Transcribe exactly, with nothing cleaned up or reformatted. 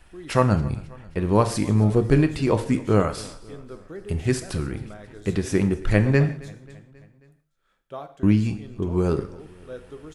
Astronomy, it was the immovability of the Earth. In history, it is the independent free will.